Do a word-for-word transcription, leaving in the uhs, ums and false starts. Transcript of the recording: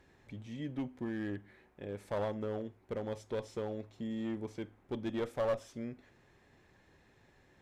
pedido, por é, falar não para uma situação que você poderia falar sim.